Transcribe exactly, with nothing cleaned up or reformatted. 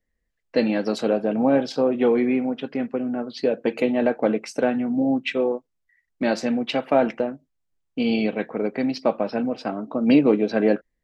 Tenías dos horas de almuerzo. Yo viví mucho tiempo en una ciudad pequeña, la cual extraño mucho, me hace mucha falta. Y recuerdo que mis papás almorzaban conmigo. Yo salía al